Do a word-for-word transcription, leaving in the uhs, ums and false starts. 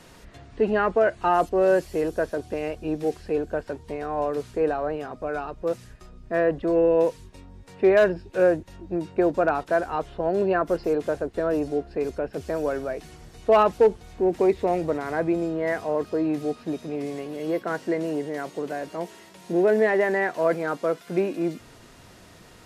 तो यहाँ पर आप सेल कर सकते हैं, ई बुक सेल कर सकते हैं और उसके अलावा यहाँ पर आप जो फेयर्स के ऊपर आकर आप सॉन्ग यहाँ पर सेल कर सकते हैं और ई बुक सेल कर सकते हैं वर्ल्ड वाइड। तो आपको को, कोई सॉन्ग बनाना भी नहीं है और कोई ई बुक्स लिखनी भी नहीं है। ये कहाँ से लेनी है ये मैं आपको बता देता हूँ। गूगल में आ जाना है और यहाँ पर फ्री ई